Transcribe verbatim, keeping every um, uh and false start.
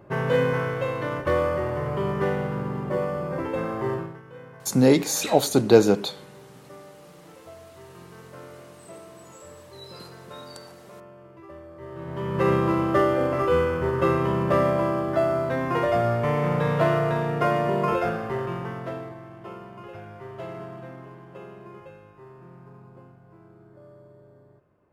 Snakes of the Desert.